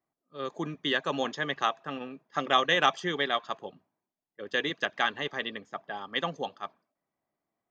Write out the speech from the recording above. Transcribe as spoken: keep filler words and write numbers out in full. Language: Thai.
เอ่อคุณปิยะกมลใช่ไหมครับทางทางเราได้รับชื่อไว้แล้วครับผมเดี๋ยวจะรีบจัดการให้ภายในหนึ่งสัปดาห์ไม่ต้องห่วงครับ